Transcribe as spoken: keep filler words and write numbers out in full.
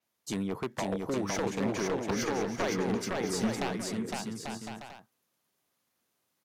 警也会保护受人者不受坏人者侵犯。